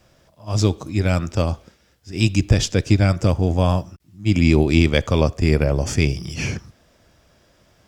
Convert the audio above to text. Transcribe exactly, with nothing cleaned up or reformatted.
azok iránta, az égi testek iránt, ahova millió évek alatt ér el a fény is.